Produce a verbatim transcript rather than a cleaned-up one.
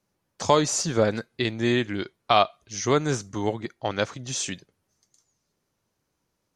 Troye Sivan est né le à Johannesburg en Afrique du Sud.